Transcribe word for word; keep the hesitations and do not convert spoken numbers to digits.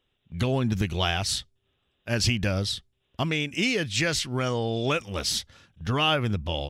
going to the glass as he does. I mean, he is just relentless driving the ball.